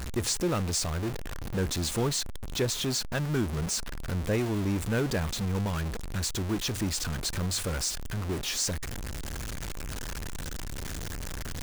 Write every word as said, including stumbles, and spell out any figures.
If still undecided, note his voice, gestures and movements, and they will leave no doubt in your mind as to which of these types comes first and which second.